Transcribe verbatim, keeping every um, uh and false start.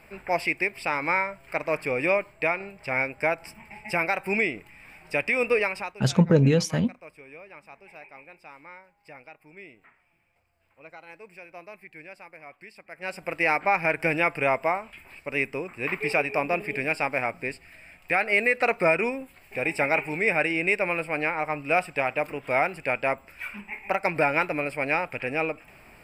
positif sama Kertojoyo dan Janggat Jangkar Bumi. Jadi untuk yang satu ¿Has comprendido hasta ahí? Kertojoyo, yang satu saya gabungkan sama Jangkar Bumi. Oleh karena itu bisa ditonton videonya sampai habis, speknya seperti apa, harganya berapa, seperti itu. Jadi bisa ditonton videonya sampai habis. Dan ini terbaru dari Jangkar Bumi hari ini teman-teman semuanya. Alhamdulillah sudah ada perubahan, sudah ada perkembangan teman-teman semuanya. Badannya